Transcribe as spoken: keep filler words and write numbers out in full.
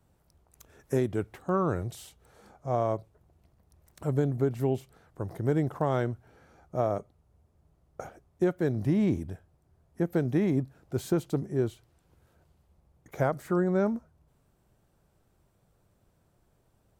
a deterrence uh, of individuals from committing crime uh, if indeed, if indeed the system is capturing them